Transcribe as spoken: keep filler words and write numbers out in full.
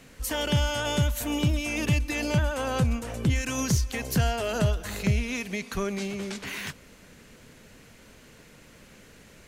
طرف میره دلم یه روز که تأخیر میکنی.